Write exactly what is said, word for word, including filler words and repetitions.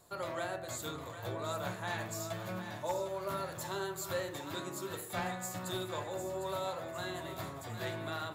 A rabbit took a whole lot of hats, whole lot of time spending looking through the facts. It took a whole lot of planning to make my